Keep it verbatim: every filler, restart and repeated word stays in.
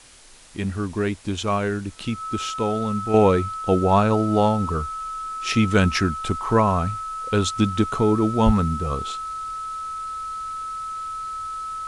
In her great desire to keep the stolen boy a while longer, she ventured to cry, as the Dakota woman does.